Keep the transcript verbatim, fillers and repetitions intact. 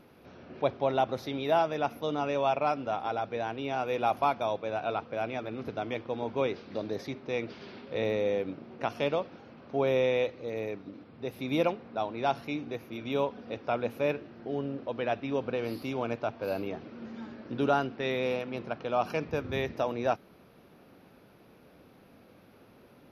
Pues por la proximidad de la zona de Barranda a la pedanía de La Paca o peda a las pedanías del norte también como Cois, donde existen eh, cajeros, pues eh, decidieron, la unidad G I L decidió establecer un operativo preventivo en estas pedanías. Durante, mientras que los agentes de esta unidad